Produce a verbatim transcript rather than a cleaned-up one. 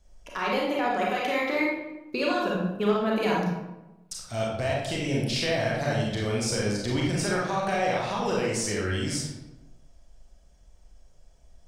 I didn't think I would like that character, but you love him. You love him at the end. Uh, Bad Kitty in chat, how you doing, says, do we consider Hawkeye a holiday series?